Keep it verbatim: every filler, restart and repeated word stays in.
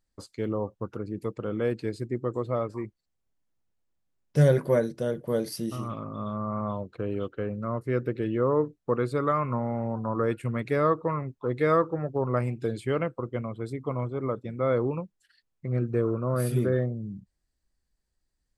que los postrecitos tres leches, ese tipo de cosas así. Tal cual, tal cual, sí, sí. Ah, ok, ok. No, fíjate que yo por ese lado no, no lo he hecho. Me he quedado con, he quedado como con las intenciones, porque no sé si conoces la tienda de Uno. En el de Uno Sí. venden,